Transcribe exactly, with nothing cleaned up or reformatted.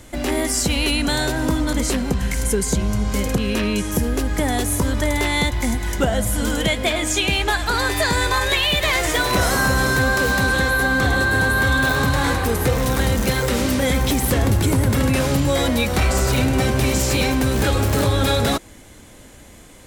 しまうのでしょう。そしていつかすべて忘れてしまうつもりでしょう。それがうめき叫ぶようにきしむきしむ心の